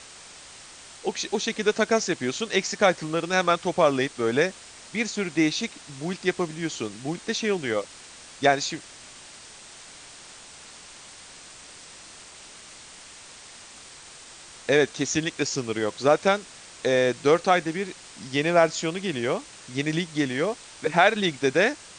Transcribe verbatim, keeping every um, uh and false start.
O, o şekilde takas yapıyorsun. Eksik itemlarını hemen toparlayıp böyle bir sürü değişik build yapabiliyorsun. Build'de şey oluyor. Yani şimdi evet, kesinlikle sınırı yok. Zaten e, dört ayda bir yeni versiyonu geliyor. Yeni lig geliyor. Ve her ligde de